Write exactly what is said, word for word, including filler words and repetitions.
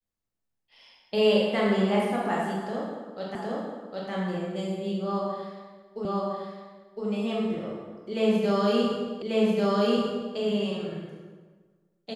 Eh, también las capacito o también les digo un ejemplo, les doy, les doy em,